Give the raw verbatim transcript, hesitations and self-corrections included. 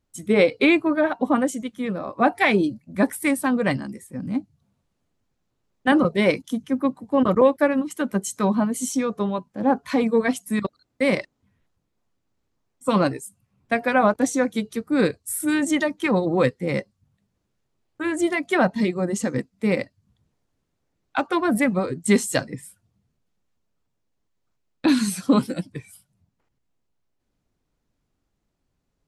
で、英語がお話しできるのは若い学生さんぐらいなんですよね。なので、結局ここのローカルの人たちとお話ししようと思ったら、タイ語が必要で、そうなんです。だから私は結局、数字だけを覚えて、数字だけはタイ語で喋って、あとは全部ジェスチャーです。そうなんです。